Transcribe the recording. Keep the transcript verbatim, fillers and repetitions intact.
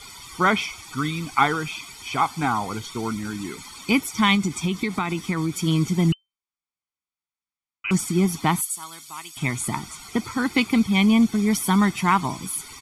Fresh, green, Irish. Shop now at a store near you. It's time to take your body care routine to the Osea's bestseller body care set, the perfect companion for your summer travels.